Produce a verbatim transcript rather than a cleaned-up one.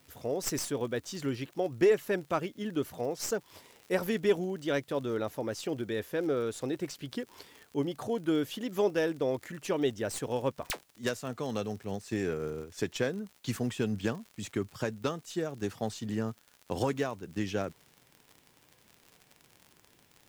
France et se rebaptise logiquement B F M Paris Île-de-France. Hervé Bérou, directeur de l'information de B F M, s'en est expliqué au micro de Philippe Vandel dans Culture Média sur Europe un. Il y a cinq ans, on a donc lancé euh, cette chaîne qui fonctionne bien, puisque près d'un tiers des Franciliens regardent déjà